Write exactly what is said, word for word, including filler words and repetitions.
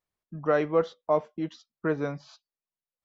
drivers of its presence.